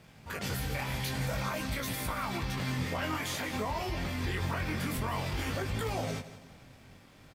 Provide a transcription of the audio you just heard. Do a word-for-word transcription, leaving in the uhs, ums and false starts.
It was that that I just found. When I say go, be ready to throw and go.